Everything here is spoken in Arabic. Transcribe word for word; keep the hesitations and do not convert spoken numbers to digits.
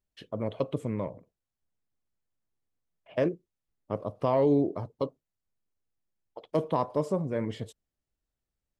قبل ما تحطه في النار. حلو. هتقطعه، هتحط هتحطه على الطاسه زي مش هت...